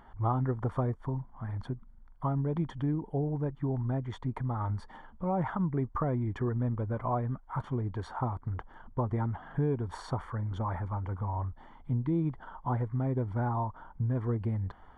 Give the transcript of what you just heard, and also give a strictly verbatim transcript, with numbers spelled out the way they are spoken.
"Commander of the faithful," I answered, "I am ready to do all that your majesty commands, but I humbly pray you to remember that I am utterly disheartened by the unheard-of sufferings I have undergone. Indeed, I have made a vow never again